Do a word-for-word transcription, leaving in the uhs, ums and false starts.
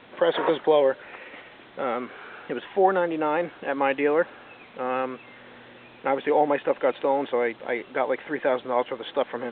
press with this blower. Um, it was four ninety-nine at my dealer. Um, obviously all my stuff got stolen, so I, I got like three thousand dollars worth of stuff from him.